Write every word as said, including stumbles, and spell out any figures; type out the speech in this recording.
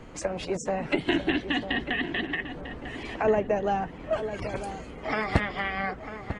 So she said. So she said. I like that laugh. I like that laugh.